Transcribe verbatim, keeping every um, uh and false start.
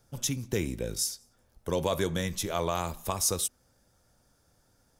Inteiras. Provavelmente Alá faça